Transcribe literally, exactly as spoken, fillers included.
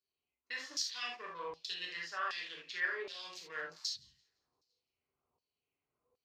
This is comparable to the design of Jerry Ellsworth's